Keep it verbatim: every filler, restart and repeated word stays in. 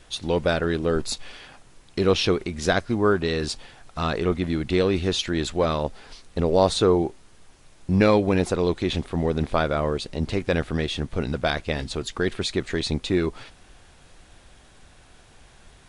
so low battery alerts. It'll show exactly where it is. Uh, it'll give you a daily history as well, and it'll also know when it's at a location for more than five hours and take that information and put it in the back end. So it's great for skip tracing too.